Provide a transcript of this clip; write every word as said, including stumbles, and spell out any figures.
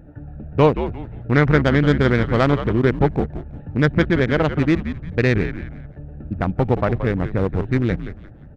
dos. Un enfrentamiento entre venezolanos que dure poco. Una especie de guerra civil breve. Y tampoco parece demasiado posible.